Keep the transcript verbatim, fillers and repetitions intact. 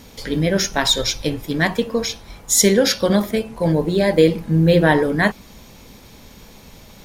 Los primeros pasos enzimáticos se los conoce como vía del mevalonate.